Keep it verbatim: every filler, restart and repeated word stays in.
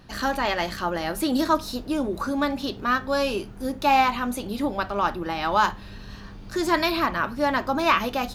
เข้าใจอะไรเขาแล้วสิ่งที่เขาคิดอยู่คือมันผิดมากเว้ยคือแกทำสิ่งที่ถูกมาตลอดอยู่แล้วอะคือฉันในฐานะเพื่อนอะก็ไม่อยากให้แก